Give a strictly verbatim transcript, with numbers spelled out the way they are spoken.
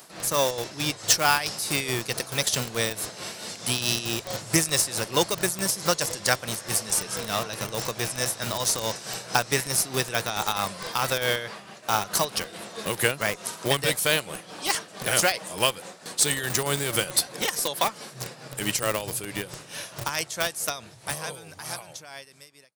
So we try to get the connection with the businesses, like local businesses, not just the Japanese businesses, you know, like a local business, and also a business with like a um, other uh, culture. Okay. Right. One and big then, family. Yeah, that's yeah, right. I love it. So you're enjoying the event? Yeah, so far. Have you tried all the food yet? I tried some. I oh, haven't. I wow. haven't tried. Maybe like.